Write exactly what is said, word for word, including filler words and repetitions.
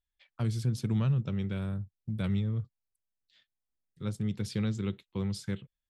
A veces el ser humano también da, da miedo. Las limitaciones de lo que podemos hacer